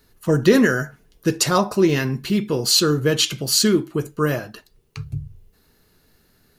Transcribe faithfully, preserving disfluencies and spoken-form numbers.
For dinner, the Talklian people serve vegetable soup with bread.